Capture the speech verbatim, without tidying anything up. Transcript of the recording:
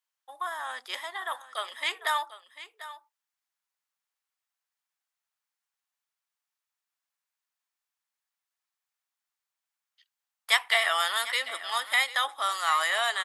Quá à, chị thấy nó đâu cần thiết đâu. Cần thiết đâu. Chắc kèo nó kiếm được mối khác tốt hơn rồi á nè.